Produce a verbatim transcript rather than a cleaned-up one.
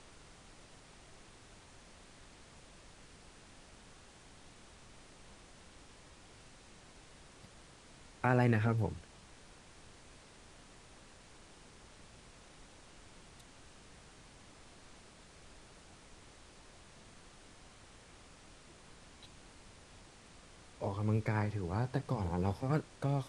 อะไรนะครับผมออกกำลังกายถือว่าแต่ก่อนอะเราก็ก็